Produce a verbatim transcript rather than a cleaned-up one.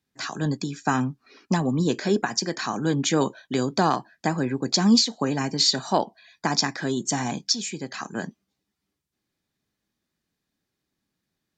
讨论的地方。那我们也可以把这个讨论就留到待会如果张医师回来的时候，大家可以再继续的讨论。